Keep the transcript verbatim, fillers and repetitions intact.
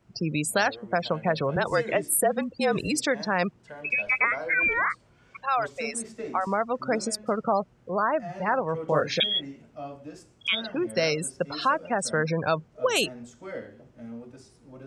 T V slash Professional Casual Network at seven p.m. Eastern Time. Power Phase, our Marvel Crisis Protocol live battle report show. Tuesdays, the podcast version of Wait!